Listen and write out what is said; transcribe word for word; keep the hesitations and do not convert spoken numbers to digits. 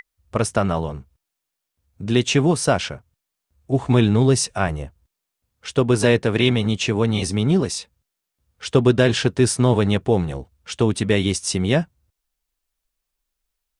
простонал он. Для чего, Саша? Ухмыльнулась Аня. Чтобы за это время ничего не изменилось? Чтобы дальше ты снова не помнил, что у тебя есть семья?